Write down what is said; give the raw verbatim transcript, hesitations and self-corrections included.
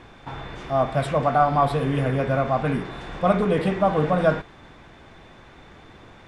ફેસલો પટાવવામાં આવશે એવી હૈયા ધરપ આપેલી, પરંતુ લેખિતમાં કોઈપણ જાત